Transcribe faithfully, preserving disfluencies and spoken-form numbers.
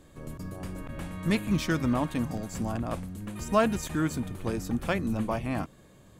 Making sure the mounting holes line up, slide the screws into place and tighten them by hand.